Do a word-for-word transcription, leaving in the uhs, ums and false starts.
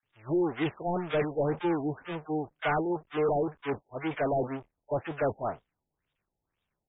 यो विश्राम गरिरहेको युक्तिको चालु क्लोराइडको छविका लागि प्रसिद्ध छ।